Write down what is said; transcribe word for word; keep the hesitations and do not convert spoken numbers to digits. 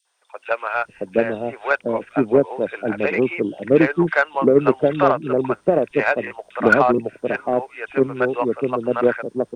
قدمها قدمها في فواتساب المبعوث الامريكي، لانه كان من المفترض في هذه المقترحات انه يتم مد اطلاق